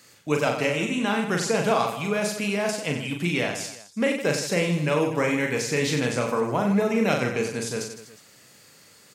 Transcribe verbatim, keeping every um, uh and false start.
With up to eighty-nine percent off U S P S and U P S. Make the same no-brainer decision as over one million other businesses.